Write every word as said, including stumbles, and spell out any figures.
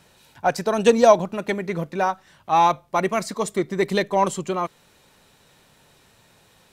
चित्तरंजन ये अघटन केमिटी घटिला पारिपार्श्विक स्थिति देखिले कौन सूचना